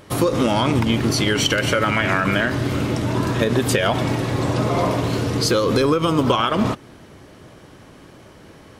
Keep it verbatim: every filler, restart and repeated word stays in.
Foot long, you can see her stretched out on my arm there, head to tail. So they live on the bottom.